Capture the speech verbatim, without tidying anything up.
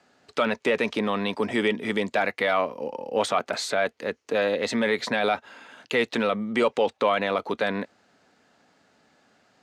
Polttoaine tietenkin on niin kuin hyvin, hyvin tärkeä osa tässä. Et, et esimerkiksi näillä kehittyneillä biopolttoaineilla, kuten